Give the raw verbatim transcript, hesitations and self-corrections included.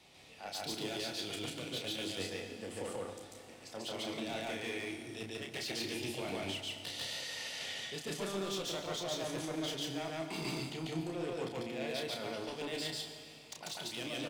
Asturias, los profesionales de, del foro. Estamos hablando ya de, de, de, de casi veinticinco años. Este foro no es otra cosa de forma resumida que un cúmulo de oportunidades para los jóvenes asturianos